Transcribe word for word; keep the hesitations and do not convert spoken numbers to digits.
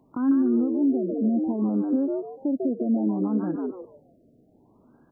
आं नोंनो बुंगोन मेथाइ मोनसे सोरखौ गनायनो नांगोन